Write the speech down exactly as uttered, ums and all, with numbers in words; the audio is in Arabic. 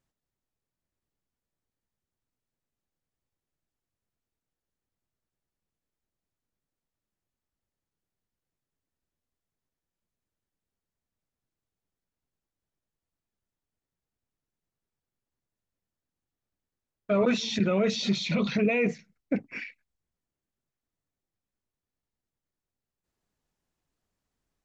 ده وش ده وش الشغل لازم.